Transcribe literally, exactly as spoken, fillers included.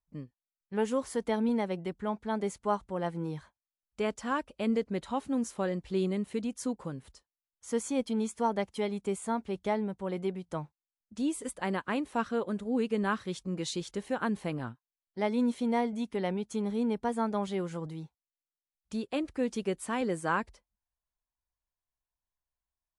Le jour se termine avec des plans pleins d'espoir pour l'avenir. Der Tag endet mit hoffnungsvollen Plänen für die Zukunft. Ceci est une histoire d'actualité simple et calme pour les débutants. Dies ist eine einfache und ruhige Nachrichtengeschichte für Anfänger. La ligne finale dit que la mutinerie n'est pas un danger aujourd'hui. Die endgültige Zeile sagt,